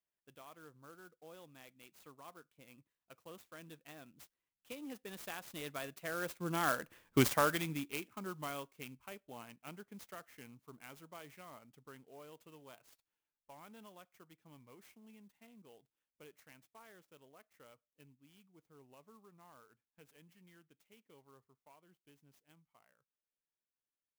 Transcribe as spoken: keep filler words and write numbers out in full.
the daughter of murdered oil magnate Sir Robert King, a close friend of M's. King has been assassinated by the terrorist Renard, who is targeting the eight hundred mile King pipeline under construction from Azerbaijan to bring oil to the west. Bond and Elektra become emotionally entangled, but it transpires that Elektra, in league with her lover Renard, has engineered the takeover of her father's business empire.